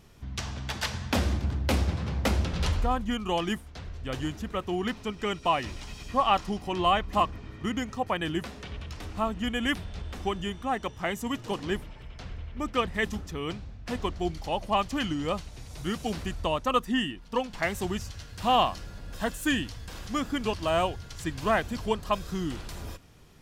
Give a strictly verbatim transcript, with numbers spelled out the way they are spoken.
การยืนรอลิฟต์อย่ายืนชิดประตูลิฟต์จนเกินไปเพราะอาจถูกคนร้ายผลักหรือดึงเข้าไปในลิฟต์หากยืนในลิฟต์ควรยืนใกล้กับแผงสวิตช์กดลิฟต์เมื่อเกิดเหตุฉุกเฉินให้กดปุ่มขอความช่วยเหลือหรือปุ่มติดต่อเจ้าหน้าที่ตรงแผงสวิตช์ ห้า แท็กซี่เมื่อขึ้นรถแล้วสิ่งแรกที่ควรทำคือ